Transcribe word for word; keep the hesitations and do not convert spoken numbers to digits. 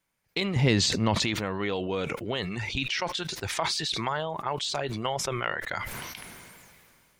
In his not even a real word win, he trotted the fastest mile outside North America.